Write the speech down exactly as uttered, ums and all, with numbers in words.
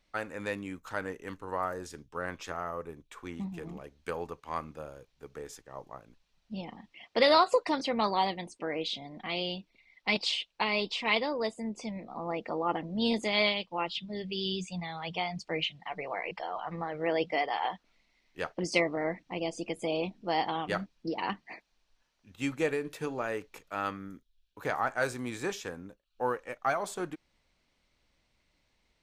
and, and then you kind of improvise and branch out and tweak and Mm-hmm. like build upon the the basic outline. Yeah, but it also comes from a lot of inspiration. I I tr I try to listen to m- like a lot of music, watch movies, you know, I get inspiration everywhere I go. I'm a really good uh Yeah. observer, I guess you could say. But Yeah. um yeah. Do you get into like um okay, I, as a musician, or I also do